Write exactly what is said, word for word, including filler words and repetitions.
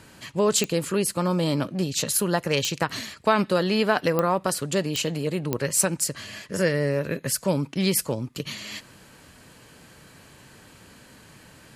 Voci che influiscono meno, dice, sulla crescita. Quanto all'I V A, l'Europa suggerisce di ridurre sanzio- eh, scont- gli sconti.